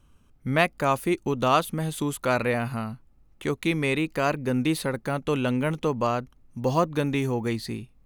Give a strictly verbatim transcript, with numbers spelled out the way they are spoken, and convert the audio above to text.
ਮੈਂ ਕਾਫ਼ੀ ਉਦਾਸ ਮਹਿਸੂਸ ਕਰ ਰਿਹਾ ਹਾਂ ਕਿਉਂਕਿ ਮੇਰੀ ਕਾਰ ਗੰਦੀ ਸੜਕਾਂ ਤੋਂ ਲੰਘਣ ਤੋਂ ਬਾਅਦ ਬਹੁਤ ਗੰਦੀ ਹੋ ਗਈ ਸੀ।